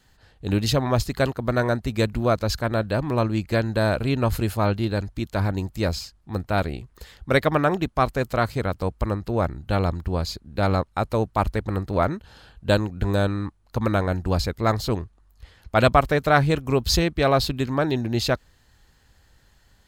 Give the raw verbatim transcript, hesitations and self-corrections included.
Indonesia memastikan kemenangan tiga dua atas Kanada melalui ganda Rinov Rivaldi dan Pita Haningtyas Mentari. Mereka menang di partai terakhir atau penentuan dalam dua dalam atau partai penentuan dan dengan kemenangan dua set langsung. Pada partai terakhir grup C Piala Sudirman, Indonesia